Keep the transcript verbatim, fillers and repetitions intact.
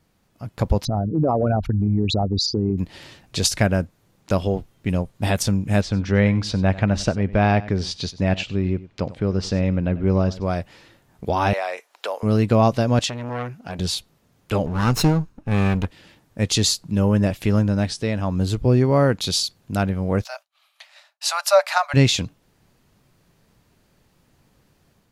a couple of times. You know, I went out for New Year's, obviously, and just kind of the whole, you know, had some had some drinks, and that kind of set me back, because just naturally don't feel the same. And I realized why why I don't really go out that much anymore. I just don't want to, and it's just knowing that feeling the next day and how miserable you are. It's just not even worth it. So it's a combination.